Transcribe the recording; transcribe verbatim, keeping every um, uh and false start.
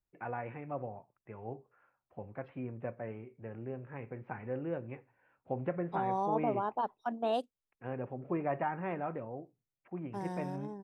อะไรให้มาบอกเดี๋ยวผมกับทีมจะไปเดินเรื่องให้เป็นสายเดินเรื่องเงี้ยผมจะเป็นอ๋อสายคุยแบบว่าแบบคอนเน็กเออเดี๋ยวผมคุยกับอาจารย์ให้แล้วเดี๋ยวผู้หญิงอ่ที่เป็นา